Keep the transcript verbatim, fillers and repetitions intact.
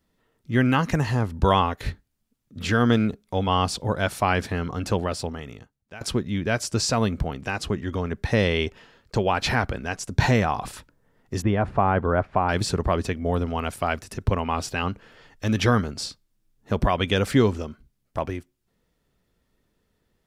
you're not going to have Brock German Omos or F five him until WrestleMania. That's what you, that's the selling point. That's what you're going to pay to watch happen. That's the payoff, is the F five or F five. So it'll probably take more than one F five to t- put Omos down. And the Germans, he'll probably get a few of them. Probably